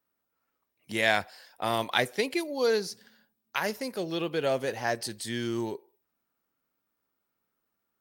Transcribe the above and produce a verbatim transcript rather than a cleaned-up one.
Yeah, um, I think it was I think a little bit of it had to do